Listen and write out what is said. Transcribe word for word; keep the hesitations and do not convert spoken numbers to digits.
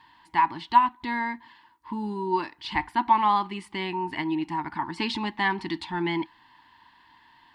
established doctor who checks up on all of these things, and you need to have a conversation with them to determine